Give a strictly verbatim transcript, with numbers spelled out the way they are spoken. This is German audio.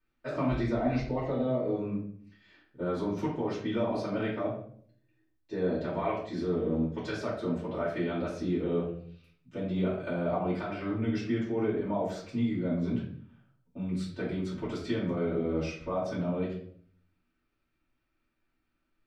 Erstmal mit dieser eine Sportler da, ähm, äh, so ein Footballspieler aus Amerika, der, da war doch diese ähm, Protestaktion vor drei, vier Jahren, dass die, äh, wenn die äh, amerikanische Hymne gespielt wurde, immer aufs Knie gegangen sind, um dagegen zu protestieren, weil äh, Schwarze in Amerika.